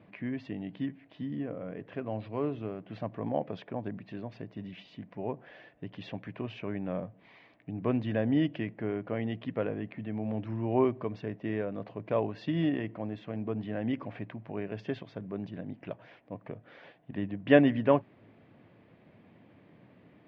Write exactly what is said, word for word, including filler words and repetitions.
que c'est une équipe qui euh, est très dangereuse, euh, tout simplement parce qu'en début de saison, ça a été difficile pour eux et qu'ils sont plutôt sur une, euh, une bonne dynamique et que quand une équipe elle a vécu des moments douloureux, comme ça a été euh, notre cas aussi, et qu'on est sur une bonne dynamique, on fait tout pour y rester sur cette bonne dynamique-là. Donc, euh, il est bien évident